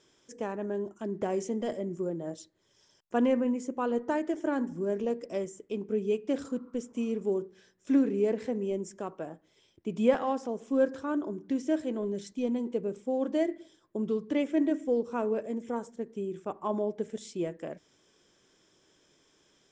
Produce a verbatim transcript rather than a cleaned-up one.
beskerming aan duisende inwoners. Wanneer munisipaliteite verantwoordelik is en projekte goed bestuur word, floreer gemeenskappe. Die D A sal voortgaan om toesig en ondersteuning te bevorder om doeltreffende volgehoue infrastruktuur vir almal te verseker.